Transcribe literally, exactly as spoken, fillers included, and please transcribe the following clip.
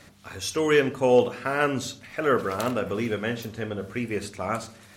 a historian called Hans Hillerbrand. I believe I mentioned him in a previous class.